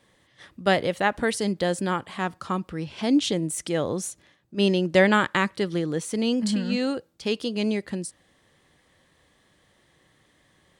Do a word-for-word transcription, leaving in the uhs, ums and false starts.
But if that person does not have comprehension skills, meaning they're not actively listening mm-hmm. to you, taking in your cons-